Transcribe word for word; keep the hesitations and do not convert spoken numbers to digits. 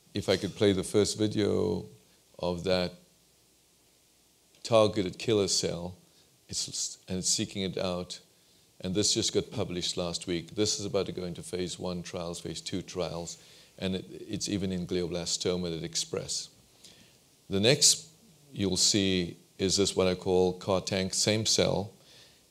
if I could play the first video of that targeted killer cell, it's, and it's seeking it out. And this just got published last week. This is about to go into phase one trials, phase two trials, and it, it's even in glioblastoma that express. The next you'll see is this what I call CAR tank, same cell,